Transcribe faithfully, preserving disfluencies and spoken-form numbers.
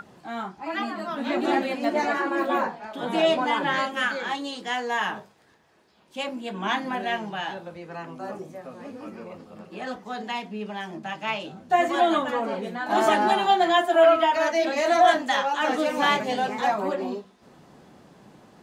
Today naranga ani kala. Kem man marang ba. Yel kondai bibrang takai. Tadi nong nong. Usah mana mana ngasar orang dah. Kau dah. Aku saja. Aku ni.